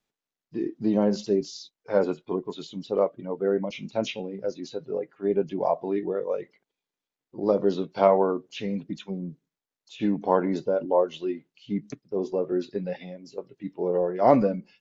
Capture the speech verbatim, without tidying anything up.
the, the United States has its political system set up, you know, very much intentionally, as you said, to like create a duopoly where like levers of power change between two parties that largely keep those levers in the hands of the people that are already on them.